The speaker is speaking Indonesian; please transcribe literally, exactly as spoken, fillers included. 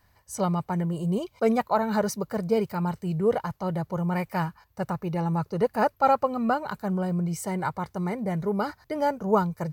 Selama pandemi ini, banyak orang harus bekerja di kamar tidur atau dapur mereka. Tetapi dalam waktu dekat, para pengembang akan mulai mendesain apartemen dan rumah dengan ruang kerja